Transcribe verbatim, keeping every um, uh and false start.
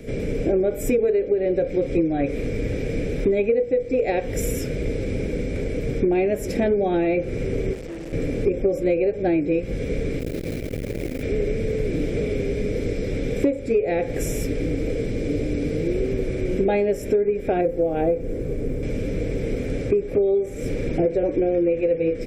And let's see what it would end up looking like. Negative fifty x minus ten y equals negative ninety. fifty x minus thirty-five y equals, I don't know, negative eighteen.